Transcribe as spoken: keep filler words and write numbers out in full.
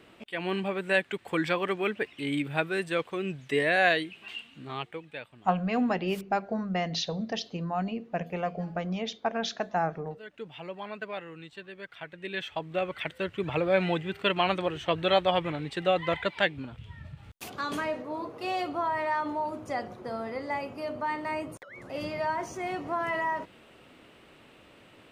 কেমনভাবে দেয় একটু খোলসা করে বলবে? এইভাবে যখন দেয় নাটক দেখো না। El meu marit va convèncer un testimoni perquè l'acompanyés per rescatar-lo. একটু ভালো বানাতে পারো, নিচে দেবে খাটে দিলে শব্দ হবে, খাটটা একটু ভালোভাবে মজবুত করে বানাতে পারো, শব্দটা তো হবে না, নিচে দেওয়ার দরকার থাকবে না। আমার বুকে ভরা মৌচাক তোর লাগে বানাই এই রসে ভরা